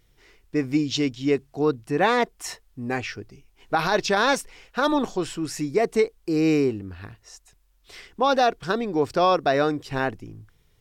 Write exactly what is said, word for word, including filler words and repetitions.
به ویژگی قدرت نشده و هرچه هست همون خصوصیت علم هست. ما در همین گفتار بیان کردیم